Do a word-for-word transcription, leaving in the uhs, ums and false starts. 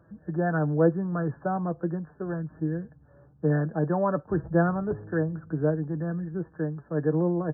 Again, I'm wedging my thumb up against the wrench here, and I don't want to push down on the strings because that could damage the strings, so I get a little